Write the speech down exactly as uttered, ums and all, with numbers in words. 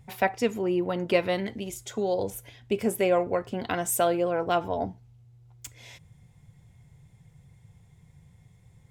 effectively when given these tools because they are working on a cellular level.